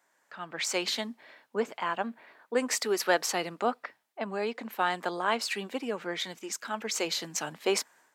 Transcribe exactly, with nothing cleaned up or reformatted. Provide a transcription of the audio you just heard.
Conversation with Adam, links to his website and book, and where you can find the live stream video version of these conversations on Facebook.